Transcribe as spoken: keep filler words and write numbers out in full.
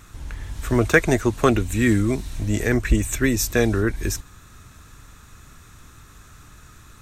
From a technical point of view, the M P three standard is